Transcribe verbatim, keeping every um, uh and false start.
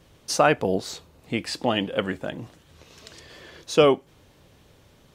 disciples, he explained everything. So